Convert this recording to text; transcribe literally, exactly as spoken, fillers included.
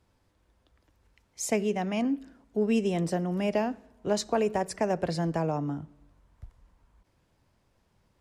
Seguidament, Ovidi ens enumera les qualitats que ha de presentar l'home.